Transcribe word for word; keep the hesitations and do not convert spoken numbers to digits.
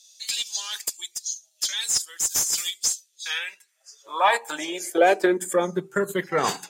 marked with transverse strips and lightly flattened from the perfect round.